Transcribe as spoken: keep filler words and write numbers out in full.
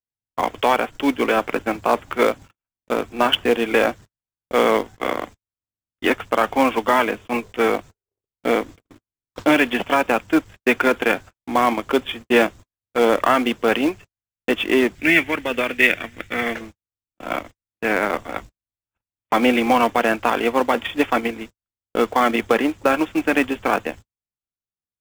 autoarea studiului a prezentat că uh, nașterile uh, uh, extraconjugale sunt uh, uh, înregistrate atât de către mamă cât și de uh, ambii părinți. Deci e, nu e vorba doar de, uh, uh, de uh, familii monoparentale, e vorba și de familii uh, cu ambii părinți, dar nu sunt înregistrate.